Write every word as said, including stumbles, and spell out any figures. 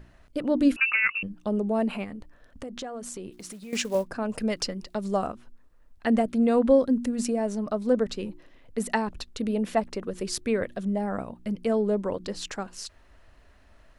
It will be on the one hand, that jealousy is the usual concomitant of love, and that the noble enthusiasm of liberty is apt to be infected with a spirit of narrow and illiberal distrust.